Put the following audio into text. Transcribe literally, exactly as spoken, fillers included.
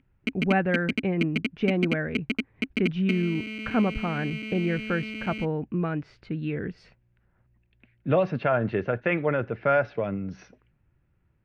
weather in January did you come upon in your first couple months to years? Lots of challenges. I think one of the first ones